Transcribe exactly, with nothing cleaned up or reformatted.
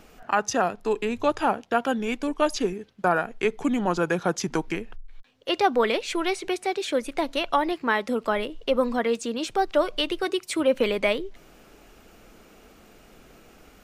আচ্ছা, তো এই কথা, টাকা নেই তোর কাছে? দাঁড়া, এক্ষুনি মজা দেখাচ্ছি তোকে। এটা বলে সুরেশ বেচারি সজিতাকে অনেক মারধর করে এবং ঘরের জিনিসপত্র এদিক ওদিক ছুঁড়ে ফেলে দেয়।